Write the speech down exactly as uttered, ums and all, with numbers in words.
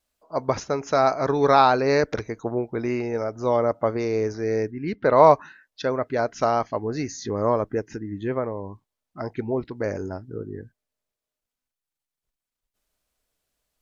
abbastanza rurale, perché comunque lì nella zona pavese di lì, però c'è una piazza famosissima, no? La piazza di Vigevano, anche molto bella, devo dire.